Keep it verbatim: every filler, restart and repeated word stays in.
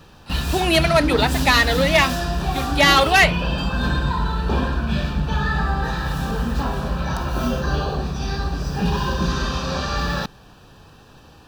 พรุ่งนี้มันวันหยุดราชการนะรู้ยังหยุดยาวด้วย